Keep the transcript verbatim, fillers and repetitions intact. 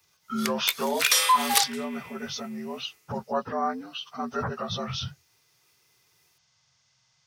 Los dos han sido mejores amigos por cuatro años antes de casarse.